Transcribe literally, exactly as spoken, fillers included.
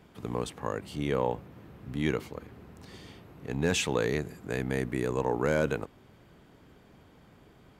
for the most part, heal beautifully. Initially, they may be a little red and